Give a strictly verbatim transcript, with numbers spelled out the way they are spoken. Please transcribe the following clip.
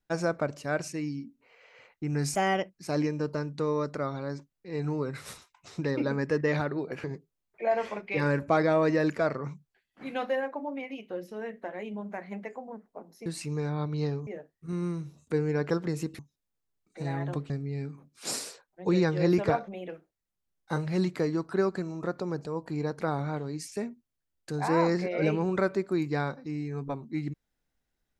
casa, parcharse y, y no estar saliendo tanto a trabajar as- en Uber. De, la meta es dejar Uber Claro, y porque, haber pagado ya el carro. y no te da como miedito eso de estar ahí, montar gente como Eso sí me daba miedo. conocida. Mm, pues mira que al principio me daba un Claro, poquito de miedo. no, yo, Oye, yo eso lo Angélica, admiro. Angélica, yo creo que en un rato me tengo que ir a trabajar, ¿oíste? Ah, ok. Entonces, hablamos un ratico y ya, y nos vamos. Y